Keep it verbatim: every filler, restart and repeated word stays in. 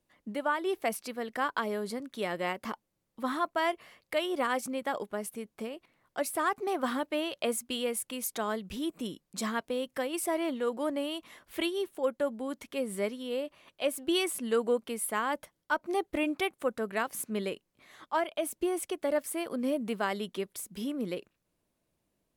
Diwali festival का आयोजन किया गया था। वहाँ पर कई राजनेता उपस्थित थे और साथ में वहाँ पे एस बी एस की स्टॉल भी थी, जहाँ पे कई सारे लोगों ने फ्री फोटो बूथ के ज़रिए एस बी एस लोगों के साथ अपने प्रिंटेड फोटोग्राफ्स मिले और एस बी एस की तरफ से उन्हें दिवाली गिफ्ट्स भी मिले।